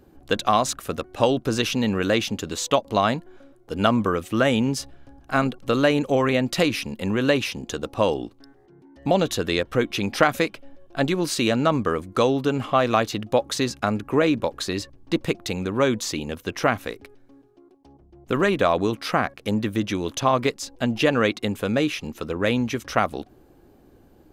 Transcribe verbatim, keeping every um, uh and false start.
that ask for the pole position in relation to the stop line, the number of lanes, and the lane orientation in relation to the pole. Monitor the approaching traffic and you will see a number of golden highlighted boxes and grey boxes depicting the road scene of the traffic. The radar will track individual targets and generate information for the range of travel.